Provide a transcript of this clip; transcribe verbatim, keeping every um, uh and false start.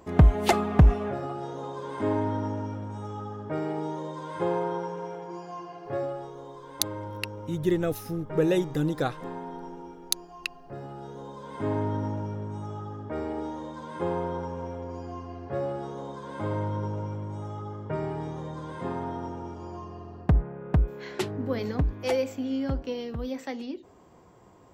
Igirena fu belay danika. Bueno, he decidido que voy a salir.